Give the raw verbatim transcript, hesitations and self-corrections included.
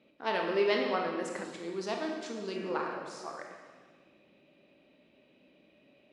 I don't believe anyone in this country was ever truly glad or sorry.